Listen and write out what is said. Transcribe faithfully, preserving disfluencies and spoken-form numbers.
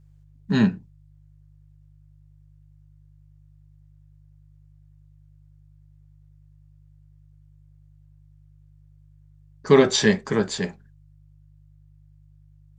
응, 그렇지, 그렇지.